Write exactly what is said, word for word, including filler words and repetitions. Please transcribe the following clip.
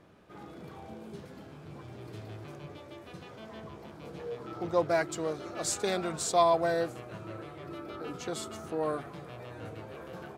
We'll go back to a, a standard saw wave, and just for